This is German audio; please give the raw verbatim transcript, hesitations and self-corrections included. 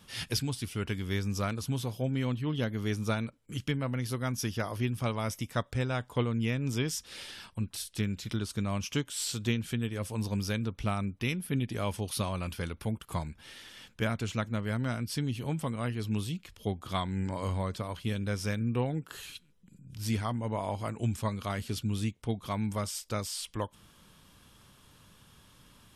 Es muss die Flöte gewesen sein. Es muss auch Romeo und Julia gewesen sein. Ich bin mir aber nicht so ganz sicher. Auf jeden Fall war es die Capella Coloniensis. Und den Titel des genauen Stücks, den findet ihr auf unserem Sendeplan. Den findet ihr auf hochsauerlandwelle punkt com. Beate Schlackner, wir haben ja ein ziemlich umfangreiches Musikprogramm heute auch hier in der Sendung. Sie haben aber auch ein umfangreiches Musikprogramm, was das Blog